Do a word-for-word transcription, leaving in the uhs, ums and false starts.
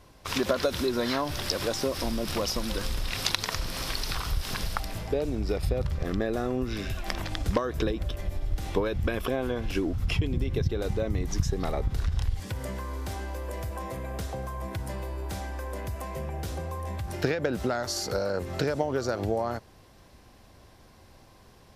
Les patates, les oignons, et après ça, on met le poisson dedans. Ben, il nous a fait un mélange Bark Lake. Pour être bien franc, là, j'ai aucune idée qu'est-ce qu'il y a là-dedans, mais il dit que c'est malade. Très belle place, euh, très bon réservoir.